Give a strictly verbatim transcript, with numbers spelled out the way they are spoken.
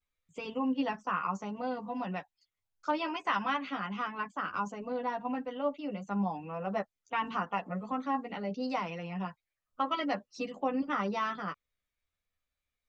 เซรุ่มที่รักษาอัลไซเมอร์เพราะเหมือนแบบเขายังไม่สามารถหาทางรักษาอัลไซเมอร์ได้เพราะมันเป็นโรคที่อยู่ในสมองเนาะแล้วแบบการผ่าตัดมันก็ค่อนข้างเป็นอะไรที่ใหญ่อะไรเงี้ยค่ะเขาก็เลยแบบคิดค้นหายาหา